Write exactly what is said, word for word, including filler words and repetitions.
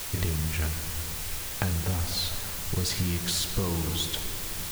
danger, and thus was he exposed